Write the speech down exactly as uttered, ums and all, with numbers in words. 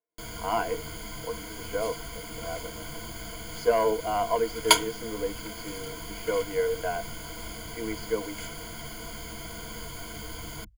Hi, welcome to the show. Thanks for having me. So, uh, obviously there is some relation to the show here in that a few weeks ago we